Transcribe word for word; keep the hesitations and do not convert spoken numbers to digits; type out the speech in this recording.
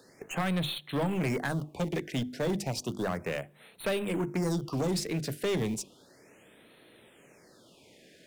China strongly and publicly protested the idea, saying it would be a gross interference